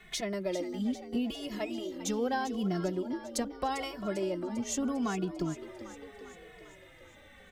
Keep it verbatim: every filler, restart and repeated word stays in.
ಕ್ಷಣಗಳಲ್ಲಿ ಇಡೀ ಹಳ್ಳಿ ಜೋರಾಗಿ ನಗಲು, ಚಪ್ಪಾಳೆ ಹೊಡೆಯಲು ಶುರು ಮಾಡಿತು.